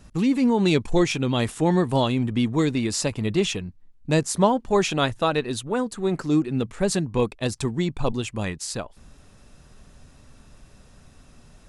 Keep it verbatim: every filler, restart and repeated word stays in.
Believing only a portion of my former volume to be worthy a second edition, that small portion I thought it as well to include in the present book as to republish by itself.